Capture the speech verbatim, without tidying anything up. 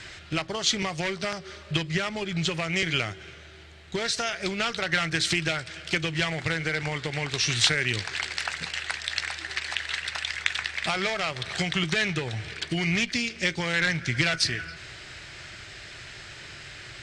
La prossima volta dobbiamo ringiovanirla. Questa è un'altra grande sfida che dobbiamo prendere molto molto sul serio. Allora, concludendo, uniti e coerenti. Grazie.